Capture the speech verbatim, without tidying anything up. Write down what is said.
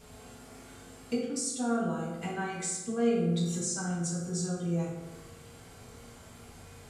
It was starlight, and I explained the signs of the zodiac.